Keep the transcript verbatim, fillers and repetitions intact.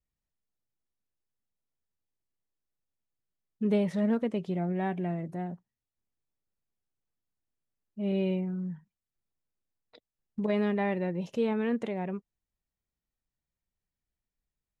De eso es lo que te quiero hablar, la verdad. Eh, bueno, la verdad es que ya me lo entregaron.